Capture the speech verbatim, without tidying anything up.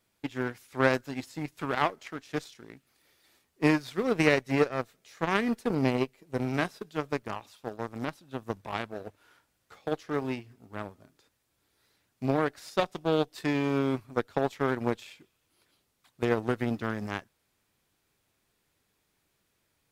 major threads that you see throughout church history is really the idea of trying to make the message of the gospel or the message of the Bible culturally relevant, more acceptable to the culture in which they are living during that